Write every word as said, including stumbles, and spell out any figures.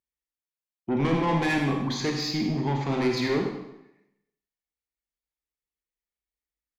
Au moment même où celle-ci ouvre enfin les yeux.